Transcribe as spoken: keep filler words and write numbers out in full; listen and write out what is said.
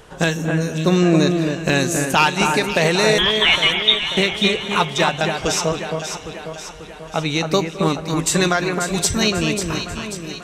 तुम शादी के पहले है कि अब ज्यादा खुश हो? अब ये तो पूछने वाले पूछना ही नहीं।